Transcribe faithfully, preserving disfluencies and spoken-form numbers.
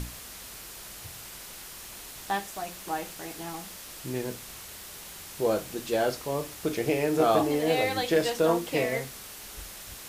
That's like life right now. Yeah. What, the jazz club? Put your hands up oh. in the air, like, like you just, just don't, don't care. care.